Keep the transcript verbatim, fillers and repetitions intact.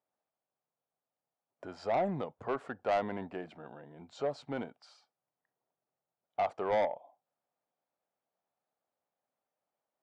Design the perfect diamond engagement ring in just minutes. After all,